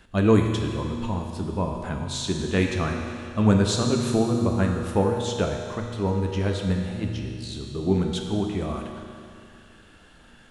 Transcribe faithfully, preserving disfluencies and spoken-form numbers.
I loitered on the path to the bathhouse in the daytime, and when the sun had fallen behind the forest, I crept along the jasmine hedges of the woman's courtyard.